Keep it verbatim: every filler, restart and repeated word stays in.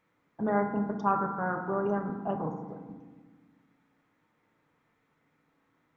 American photographer William Eggleston.